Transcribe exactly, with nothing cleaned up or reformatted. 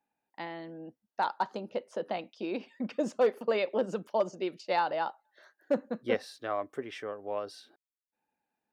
And but I think it's a thank you because hopefully it was a positive shout out. Yes, no, I'm pretty sure it was.